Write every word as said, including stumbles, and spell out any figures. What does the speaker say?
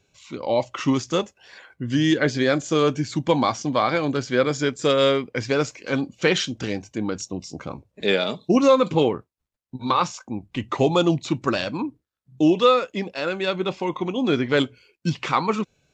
aufgeschustert, wie als wären es äh, die super Massenware und als wäre das jetzt äh, als wäre das ein Fashion-Trend, den man jetzt nutzen kann. Ja. Put it on the poll. Masken gekommen, um zu bleiben oder in einem Jahr wieder vollkommen unnötig, weil ich kann mir schon